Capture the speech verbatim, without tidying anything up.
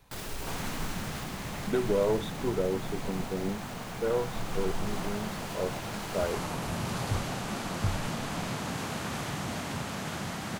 The wells could also contain cells or implants of inside.